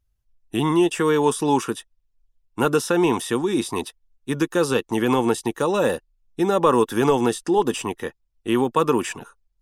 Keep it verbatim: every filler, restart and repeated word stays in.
И нечего его слушать. Надо самим все выяснить и доказать невиновность Николая и, наоборот, виновность лодочника и его подручных.